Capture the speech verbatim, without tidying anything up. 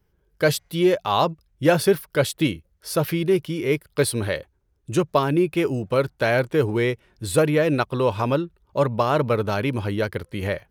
کشتیِ آب یا صرف کشتی سفینے کی ایک قسم ہے جو پانی کے اوپر تیرتے ہوئے ذریعۂ نقل و حمل اور بار برداری مہیا کرتی ہے۔